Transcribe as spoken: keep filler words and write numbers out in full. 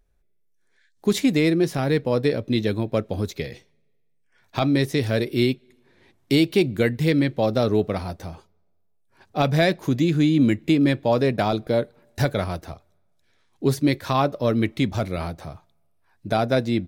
کچھ ہی دیر میں سارے پودے اپنی جگہوں پر پہنچ گئے. ہم میں سے ہر ایک ایک ایک گڈھے میں پودا روپ رہا تھا. ابھے کھدی ہوئی مٹی میں پودے ڈال کر ڈھک رہا تھا. اس میں کھاد اور مٹی بھر رہا تھا. دادا جی